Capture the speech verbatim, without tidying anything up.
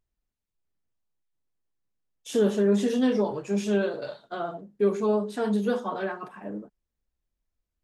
是的是，尤其是那种就是呃，比如说相机最好的两个牌子吧。